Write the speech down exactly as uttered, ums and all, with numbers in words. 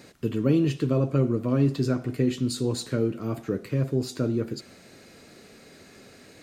The deranged developer revised his application source code after a careful study of its